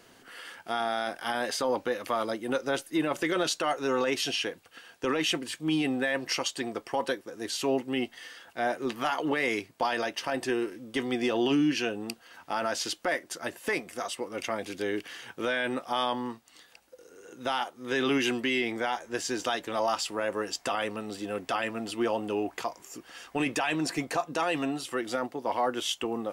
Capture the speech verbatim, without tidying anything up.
Uh, and it's all a bit of a, like, you know, there's, you know, if they're going to start the relationship, the relationship between me and them trusting the product that they sold me uh, that way, by like trying to give me the illusion, and I suspect, I think that's what they're trying to do, then um, that the illusion being that this is like going to last forever. It's diamonds, you know, diamonds we all know cut th only diamonds can cut diamonds, for example, the hardest stone that